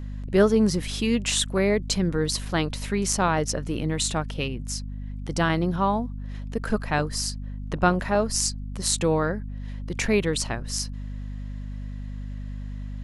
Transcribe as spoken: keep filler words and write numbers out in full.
Buildings of huge squared timbers flanked three sides of the inner stockades: the dining hall, the cookhouse, the bunkhouse, the store, the trader's house.